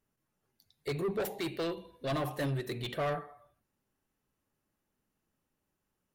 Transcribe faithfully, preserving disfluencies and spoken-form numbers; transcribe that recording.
A group of people, one of them with a guitar.